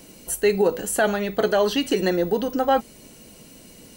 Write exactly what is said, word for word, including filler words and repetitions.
год самыми продолжительными будут новогодние.